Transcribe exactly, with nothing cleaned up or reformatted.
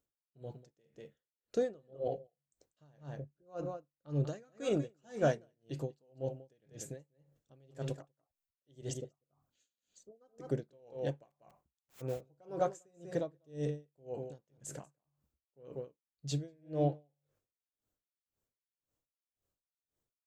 思ってて、というのも、はい、僕はあの大学院で海外に行こうと思ってるんですね。アメリカとかイギリスとか。そうなってくると、やっぱあの他の学生に比べてこうなんていうんですか、こう自分の